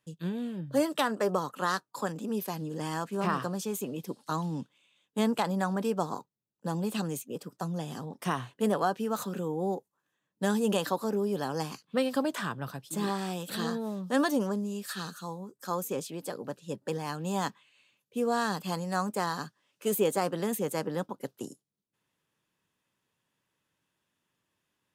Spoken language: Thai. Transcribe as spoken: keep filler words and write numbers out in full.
เพราะฉะนั้นการไปบอกรักคนที่มีแฟนอยู่แล้วพี่ว่ามันก็ไม่ใช่สิ่งที่ถูกต้องเพราะฉะนั้นการที่น้องไม่ได้บอกน้องได้ทำในสิ่งที่ถูกต้องแล้วเพียงแต่ว่าพี่ว่าเขารู้เนอะยังไงเขาก็รู้อยู่แล้วแหละไม่งั้นเขาไม่ถามหรอกค่ะพี่ใช่ค่ะนั้นมาถึงวันนี้ค่ะเขาเขาเสียชีวิตจากอุบัติเหตุไปแล้วเนี่ยพี่ว่าแทนที่น้องจะคือเสียใจเป็นเรื่องเสียใจเป็นเรื่องปกติ